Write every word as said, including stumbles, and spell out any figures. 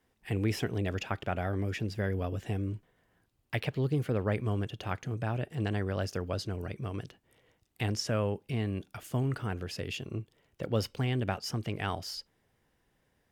and we certainly never talked about our emotions very well with him. I kept looking for the right moment to talk to him about it, and then I realized there was no right moment. And so in a phone conversation that was planned about something else,